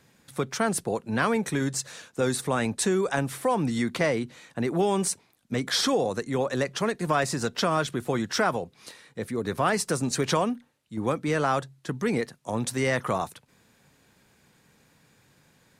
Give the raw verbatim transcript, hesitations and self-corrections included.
for transport now includes those flying to and from the U K, and it warns, make sure that your electronic devices are charged before you travel. If your device doesn't switch on, you won't be allowed to bring it onto the aircraft.